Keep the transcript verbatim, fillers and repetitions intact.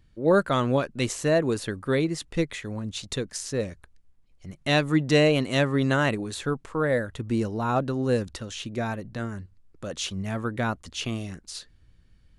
work on what they said was her greatest picture when she took sick. And every day and every night it was her prayer to be allowed to live till she got it done. But she never got the chance.